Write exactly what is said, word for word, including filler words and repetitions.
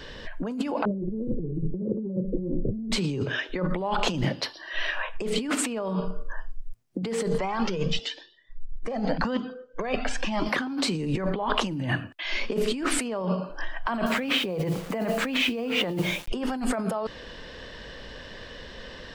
When you are to you, you're blocking it. If you feel disadvantaged, then good breaks can't come to you. You're blocking them. If you feel unappreciated, then appreciation, even from those